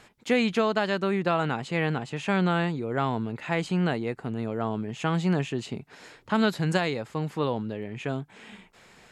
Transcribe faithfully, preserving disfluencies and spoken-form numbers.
这一周大家都遇到了哪些人哪些事儿呢？有让我们开心的，也可能有让我们伤心的事情，他们的存在也丰富了我们的人生。